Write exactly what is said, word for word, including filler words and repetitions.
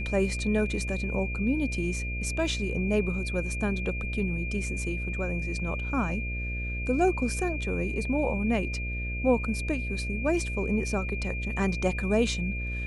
place to notice that in all communities, especially in neighbourhoods where the standard of pecuniary decency for dwellings is not high, the local sanctuary is more ornate, more conspicuously wasteful in its architecture and decoration